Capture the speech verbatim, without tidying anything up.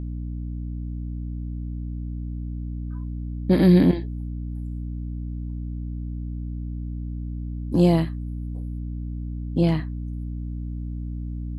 Mhm mhm. Iya. Iya.